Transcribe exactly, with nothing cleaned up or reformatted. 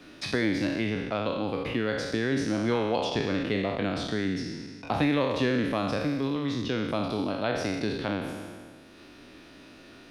experience is a lot more of a pure experience. I mean, we all watched it when it came back on our screens. I think a lot of Germany fans, I think the reason German fans don't like Leipzig is just kind of